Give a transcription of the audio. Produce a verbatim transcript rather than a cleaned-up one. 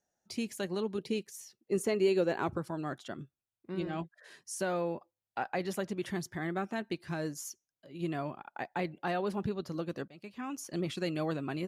boutiques, like little boutiques in San Diego that outperform Nordstrom, mm. you know? So I, I just like to be transparent about that because, you know, I, I, I always want people to look at their bank accounts and make sure they know where the money